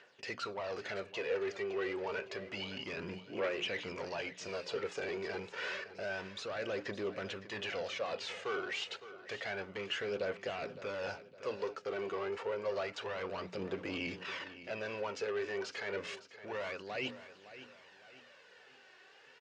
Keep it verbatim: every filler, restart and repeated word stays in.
It takes a while to kind of get everything where you want it to be, and you right. know, checking the lights and that sort of thing. And um, so I'd like to do a bunch of digital shots first to kind of make sure that I've got the the look that I'm going for and the lights where I want them to be. And then once everything's kind of where I like